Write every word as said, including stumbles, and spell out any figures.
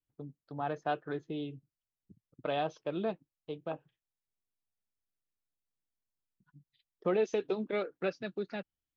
तुम तुम्हारे साथ थोड़ी सी प्रयास कर ले एक बार। थोड़े से तुम प्र- प्रश्न पूछना।